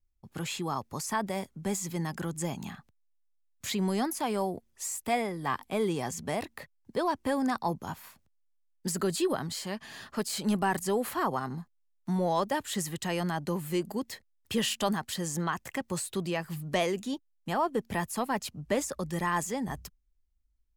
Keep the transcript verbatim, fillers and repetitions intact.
Poprosiła o posadę bez wynagrodzenia. Przyjmująca ją Stella Eliasberg była pełna obaw. Zgodziłam się, choć nie bardzo ufałam. Młoda, przyzwyczajona do wygód, pieszczona przez matkę po studiach w Belgii, miałaby pracować bez odrazy nad